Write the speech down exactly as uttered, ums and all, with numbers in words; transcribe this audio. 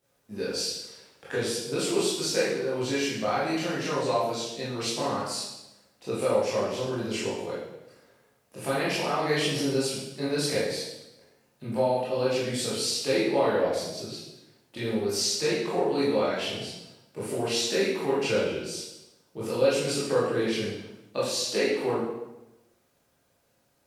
this, because this was the statement that was issued by the Attorney General's office in response to the federal charges. Let me read this real quick. The financial allegations in this in this case involved alleged use of state lawyer licenses, dealing with state court legal actions before state court judges, with alleged misappropriation of state court